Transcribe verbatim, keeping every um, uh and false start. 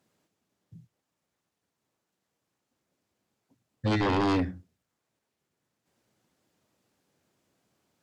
هي ايه؟